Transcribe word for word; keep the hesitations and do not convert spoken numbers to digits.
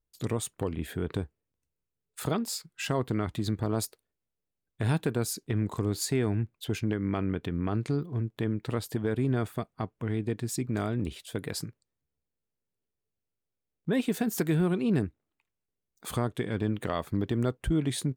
Ross Polly führte. Franz schaute nach diesem Palast. Er hatte das im Kolosseum zwischen dem Mann mit dem Mantel und dem Trasteverina verabredete Signal nicht vergessen. »Welche Fenster gehören Ihnen?« fragte er den Grafen mit dem natürlichsten